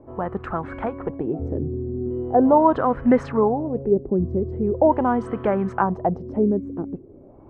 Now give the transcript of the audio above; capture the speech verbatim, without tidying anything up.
where the twelfth cake would be eaten. A Lord of Misrule would be appointed, who organised the games and entertainments at the